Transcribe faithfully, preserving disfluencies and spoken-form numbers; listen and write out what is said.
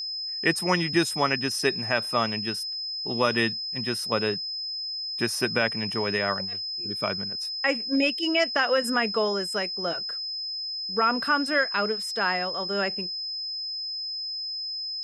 It's when you just wanna just sit and have fun and just let it and just let it just sit back and enjoy the hour and thirty-five minutes. I making it that was my goal is like, look, rom-coms are out of style, although I think